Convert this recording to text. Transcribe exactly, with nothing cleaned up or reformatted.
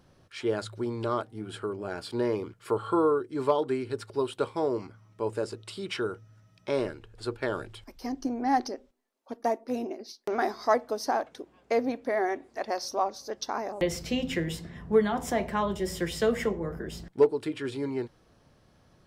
She asked we not use her last name. For her, Uvalde hits close to home, both as a teacher and as a parent. I can't imagine what that pain is. My heart goes out to every parent that has lost a child. As teachers, we're not psychologists or social workers. Local Teachers Union